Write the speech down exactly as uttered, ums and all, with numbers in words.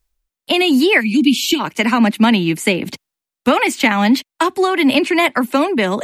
In a year, you'll be shocked at how much money you've saved. Bonus challenge, upload an internet or phone bill